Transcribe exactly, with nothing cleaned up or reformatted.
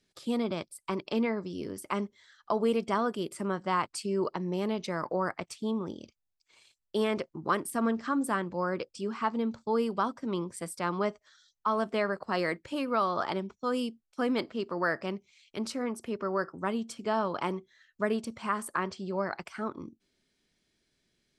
candidates and interviews, and a way to delegate some of that to a manager or a team lead. And once someone comes on board, do you have an employee welcoming system with all of their required payroll and employee employment paperwork and insurance paperwork ready to go and ready to pass on to your accountant?